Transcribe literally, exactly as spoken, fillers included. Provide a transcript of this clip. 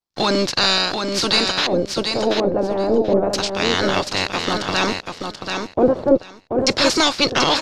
Und, äh, und zu den und zu den Wasserspeiern auf der auf Notre Dame, auf Notre Dame. Und das stimmt. Die passen auf ihn auf.